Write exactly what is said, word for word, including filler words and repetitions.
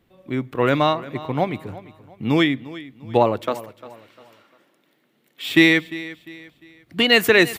E problema economică, nu-i boala aceasta. Și, bineînțeles,